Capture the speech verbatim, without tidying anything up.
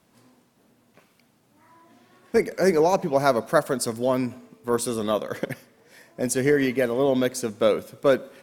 I think, I think a lot of people have a preference of one versus another. And so here you get a little mix of both. But